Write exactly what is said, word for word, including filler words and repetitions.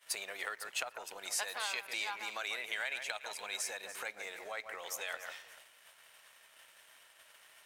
So, you know, you heard some chuckles when he said Shifty and D-Money. You didn't hear any chuckles when he said impregnated white girls there.